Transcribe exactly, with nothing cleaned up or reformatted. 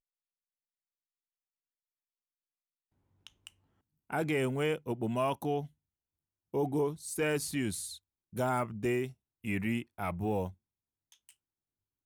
A ga-enwe okpomọkụ ogo Celsius ga-adị iri abụọ.